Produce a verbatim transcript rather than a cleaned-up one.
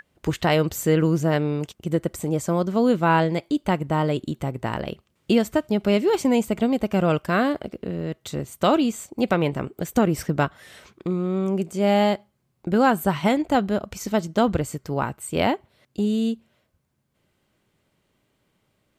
puszczają psy luzem, kiedy te psy nie są odwoływalne i tak dalej, i tak dalej. I ostatnio pojawiła się na Instagramie taka rolka, yy, czy stories, nie pamiętam, stories chyba, yy, gdzie była zachęta, by opisywać dobre sytuacje i